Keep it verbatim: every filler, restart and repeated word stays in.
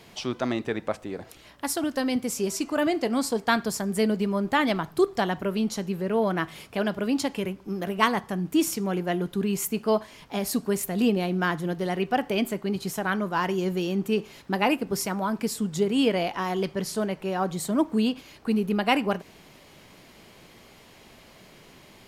assolutamente ripartire. Assolutamente sì, e sicuramente non soltanto San Zeno di Montagna, ma tutta la provincia di Verona, che è una provincia che regala tantissimo a livello turistico, è su questa linea, immagino, della ripartenza, e quindi ci saranno vari eventi, magari che possiamo anche suggerire alle persone che oggi sono qui, quindi di magari guardare